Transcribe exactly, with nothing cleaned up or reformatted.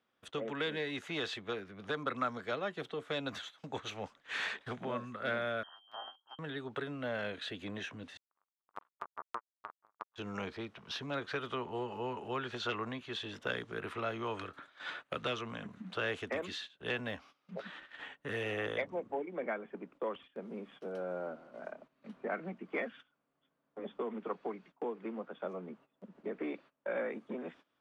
Αυτό έτσι. Που λένε η θίαση, δεν περνάμε καλά και αυτό φαίνεται στον κόσμο. Λοιπόν, ε, λίγο πριν ξεκινήσουμε τη συνοηθεί, σήμερα ξέρετε ο, ο, όλη η Θεσσαλονίκη συζητάει περί flyover. Φαντάζομαι θα έχετε ε, και εσείς. Ε, ναι. Ε, Έχουμε πολύ μεγάλες επιπτώσεις εμείς ε, ε, αρνητικές στο Μητροπολιτικό Δήμο Θεσσαλονίκης. Γιατί ε, η κίνηση